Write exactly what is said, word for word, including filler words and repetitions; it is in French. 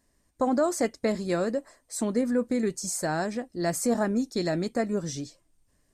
Pendant cette période sont développés le tissage, la céramique et la métallurgie.